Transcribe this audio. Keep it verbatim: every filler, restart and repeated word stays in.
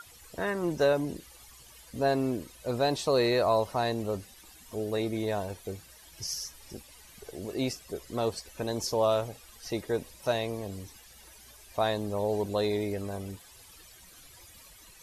And um, then eventually I'll find the lady on the, the, the eastmost peninsula secret thing and find the old lady, and then